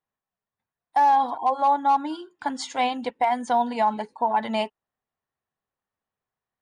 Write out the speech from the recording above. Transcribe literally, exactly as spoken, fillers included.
A holonomy constraint depends only on the coordinate